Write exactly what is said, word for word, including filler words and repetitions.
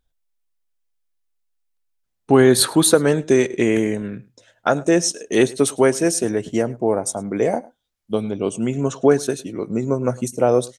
Pues justamente, em, antes estos jueces se elegían por asamblea, donde los mismos jueces y los mismos magistrados